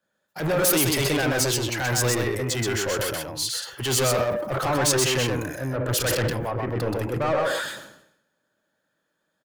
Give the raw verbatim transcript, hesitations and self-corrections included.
I've noticed that you've taken that message and translated it into your short films, which is a, a conversation and a perspective a lot of people don't think about.